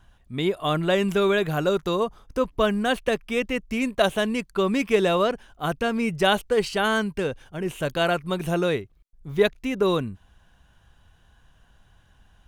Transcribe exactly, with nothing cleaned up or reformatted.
मी online जो वेळ घालवतो तो पन्नास टक्के ते तीन तासांनी कमी केल्यावर आता मी जास्त शांत आणि सकारात्मक झालोय. व्यक्ती दोन